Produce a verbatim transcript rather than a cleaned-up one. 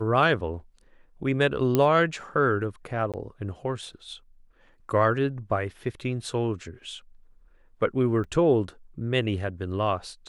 arrival, we met a large herd of cattle and horses, guarded by fifteen soldiers, but we were told many had been lost.